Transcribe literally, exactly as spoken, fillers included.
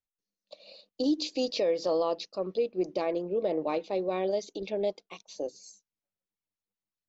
Each features a lodge complete with dining room and Wi-Fi wireless Internet access.